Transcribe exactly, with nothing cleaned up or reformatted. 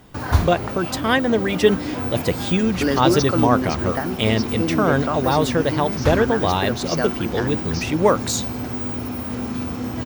But her time in the region left a huge positive mark on her, and in turn allows her to help better the lives of the people with whom she works.